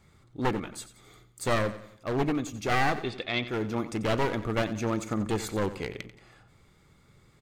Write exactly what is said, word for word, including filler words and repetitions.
Ligaments. So a ligament's job is to anchor a joint together and prevent joints from dislocating.